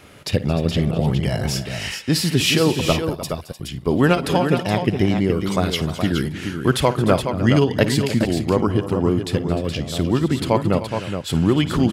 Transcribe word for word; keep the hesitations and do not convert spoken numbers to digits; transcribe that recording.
Technology and oil and gas. This is the show about technology, but we're not talking academia or classroom theory. We're talking about real executable rubber hit the road technology. So we're going to be talking about some really cool